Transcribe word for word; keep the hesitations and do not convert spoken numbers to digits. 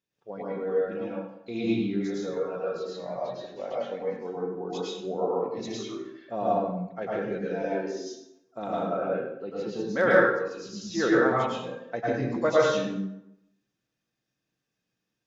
point where, you know, eighty years ago, when I was, you know, obviously flashpoint for the worst war in history, um, I think that that is, uh, like, this is merit, it's a sincere accomplishment. I think the question